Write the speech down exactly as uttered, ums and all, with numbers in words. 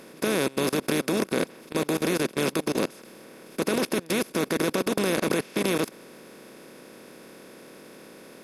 Тая доза придурка могу врезать между глаз. Потому что детство, когда подобное обращение воспринимается